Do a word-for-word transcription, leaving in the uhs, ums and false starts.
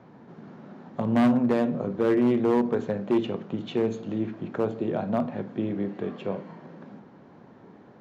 Among them, a very low percentage of teachers leave because they are not happy with the job.